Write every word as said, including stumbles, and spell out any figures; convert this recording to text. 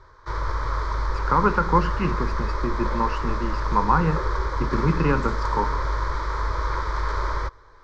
Цікаве також кількісне співвідношення військ Мамая і Дмитрія Донського.